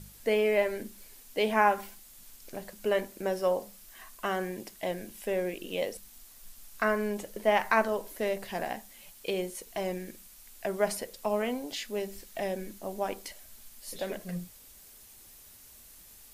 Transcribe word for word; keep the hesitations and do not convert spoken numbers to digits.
They um they have like a blunt muzzle and um furry ears, and their adult fur colour is um a russet orange with um a white stomach.